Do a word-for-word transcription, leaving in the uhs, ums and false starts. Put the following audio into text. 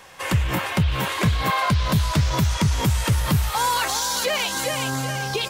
Oh shit! Get